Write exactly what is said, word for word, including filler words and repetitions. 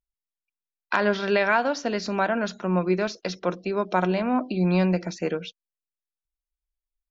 A los relegados se les sumaron los promovidos Sportivo Palermo y Unión de Caseros.